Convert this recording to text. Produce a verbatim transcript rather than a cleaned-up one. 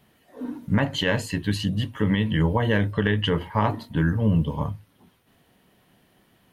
Mathias est aussi diplômé du Royal College of Art de Londres.